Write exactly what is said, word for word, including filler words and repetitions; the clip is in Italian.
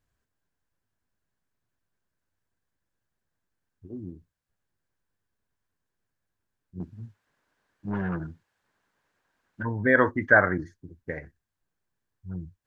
Mm. Mhm. Mm. È un vero chitarrista, ok. Mm.